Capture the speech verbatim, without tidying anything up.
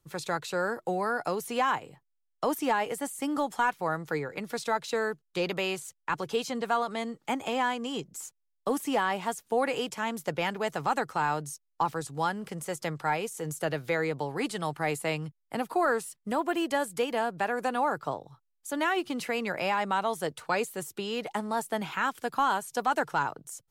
infrastructure, or O C I. O C I is a single platform for your infrastructure, database, application development, and A I needs. O C I has four to eight times the bandwidth of other clouds, offers one consistent price instead of variable regional pricing, and of course, nobody does data better than Oracle. So now you can train your A I models at twice the speed and less than half the cost of other clouds.